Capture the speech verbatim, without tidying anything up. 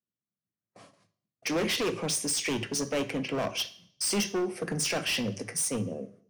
Directly across the street was a vacant lot, suitable for construction of the casino.